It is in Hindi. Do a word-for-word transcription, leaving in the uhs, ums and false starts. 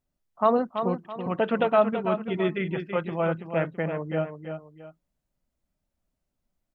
हाँ मतलब छोटा छोटा काम भी बहुत किए थे, जैसे स्वच्छ भारत कैंपेन हो गया।